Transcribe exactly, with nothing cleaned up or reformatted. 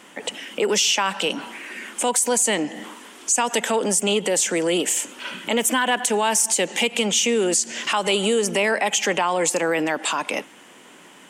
It was shocking. Folks, listen, South Dakotans need this relief. And it's not up to us to pick and choose how they use their extra dollars that are in their pocket.